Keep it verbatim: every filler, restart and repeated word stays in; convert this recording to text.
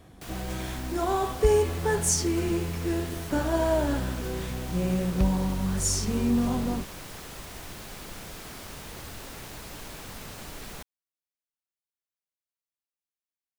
我必不致缺乏，耶和華是我。